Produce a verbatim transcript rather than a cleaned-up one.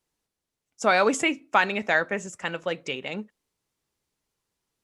So I always say finding a therapist is kind of like dating.